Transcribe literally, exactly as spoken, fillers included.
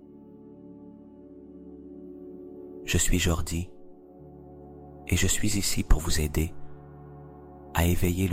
Je suis Jordi et je suis ici pour vous aider à éveiller